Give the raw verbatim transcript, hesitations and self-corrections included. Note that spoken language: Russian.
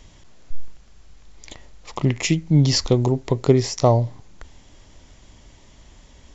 включить диско группа кристалл